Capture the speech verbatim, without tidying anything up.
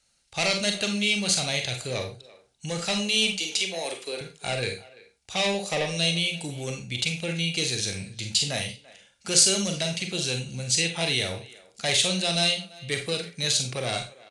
भारतनाट्यमनि मोसानाय थाखोआव मोखांनि दिन्थिमहरफोर आरो फाव खालामनायनि गुबुन बिथिंफोरनि गेजेरजों दिन्थिनाय गोसो मोन्दांथिफोरजों मोनसे फारियाव गायसनजानाय बेफोर नेरसोनफोरा